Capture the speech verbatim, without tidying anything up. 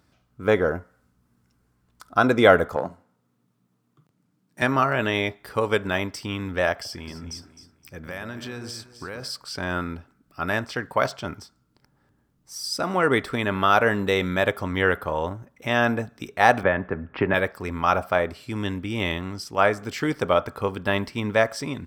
Vigor. Onto the article. mRNA COVID nineteen vaccines. Advantages, risks, and unanswered questions. Somewhere between a modern-day medical miracle and the advent of genetically modified human beings lies the truth about the COVID nineteen vaccine.